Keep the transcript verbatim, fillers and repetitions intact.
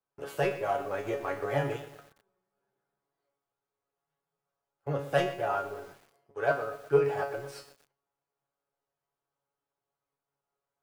I'm going to thank God when I get my Grammy. I'm going to thank God when whatever good happens.